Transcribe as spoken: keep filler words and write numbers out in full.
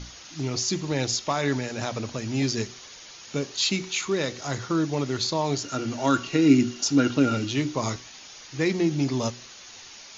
you know, Superman, Spider-Man happen to play music. But Cheap Trick, I heard one of their songs at an arcade, somebody playing on a jukebox. They made me love it.